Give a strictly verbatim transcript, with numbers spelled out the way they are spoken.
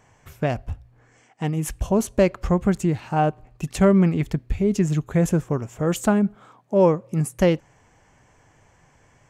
web. And its postback property helps determine if the page is requested for the first time or instead.